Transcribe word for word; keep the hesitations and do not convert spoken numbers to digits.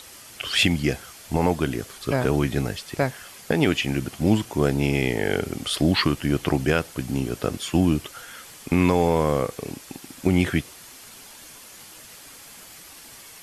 в семье много лет, в цирковой так. династии. Так. Они очень любят музыку, они слушают ее, трубят под нее, танцуют. Но у них ведь